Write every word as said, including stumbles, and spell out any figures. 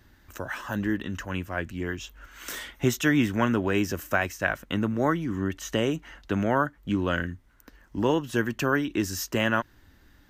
for one hundred twenty-five years. History is one of the ways of Flagstaff, and the more you stay, the more you learn. Lowell Observatory is a standout